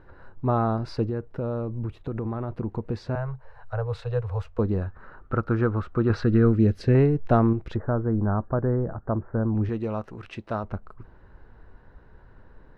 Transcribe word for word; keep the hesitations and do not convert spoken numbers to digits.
má sedět buď to doma nad rukopisem, anebo sedět v hospodě. Protože v hospodě se dějou věci, tam přicházejí nápady a tam se může dělat určitá tak